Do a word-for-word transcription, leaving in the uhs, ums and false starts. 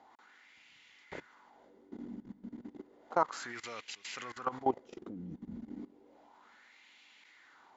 как связаться с разработчиками